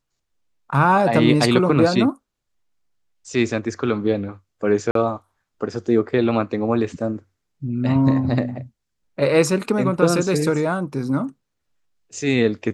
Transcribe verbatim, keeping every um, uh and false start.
Ah, Ahí, también es ahí lo conocí. colombiano. Sí, Santi es colombiano. Por eso, por eso te digo que lo mantengo molestando. No. E- Es el que me contaste la Entonces, historia antes, ¿no? sí, el que